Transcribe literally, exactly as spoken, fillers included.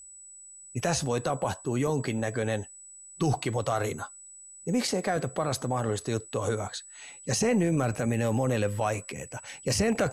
niin tässä voi tapahtua jonkinnäköinen tuhkimotarina. Ja miksi ei käytä parasta mahdollista juttua hyväksi? Ja sen ymmärtäminen on monelle vaikeaa. Ja sen takia